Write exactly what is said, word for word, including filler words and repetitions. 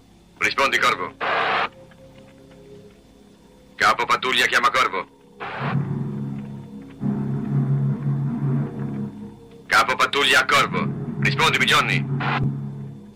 Rispondi, Corvo. Capo pattuglia chiama Corvo. Capo pattuglia a Corvo. Rispondimi, Johnny.